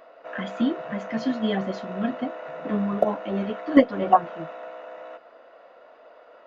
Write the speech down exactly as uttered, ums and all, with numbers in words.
Así, a escasos días de su muerte, promulgó el Edicto de Tolerancia.